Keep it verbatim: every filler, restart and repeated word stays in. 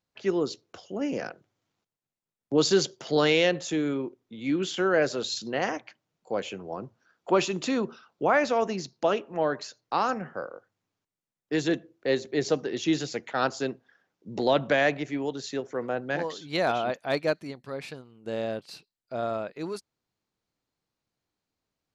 Dracula's plan? Was his plan to use her as a snack? Question one. Question two, why is all these bite marks on her? Is it is, is something? Is she just a constant blood bag, if you will, to steal from Mad Max? Well, yeah, I, I got the impression that uh, it was